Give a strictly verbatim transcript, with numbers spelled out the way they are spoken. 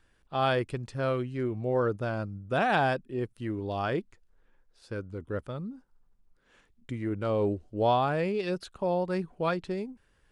"I can tell you more than that, if you like," said the Gryphon. "Do you know why it's called a whiting?"